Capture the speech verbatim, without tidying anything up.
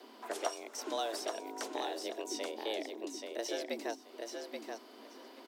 from being explosive, as you can see here. This is because, this is because